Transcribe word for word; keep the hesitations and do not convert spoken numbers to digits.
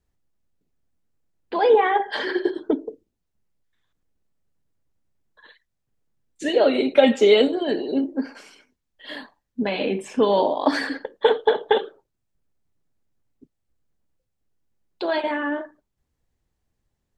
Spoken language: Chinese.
对呀，只有一个节日，没错。对呀，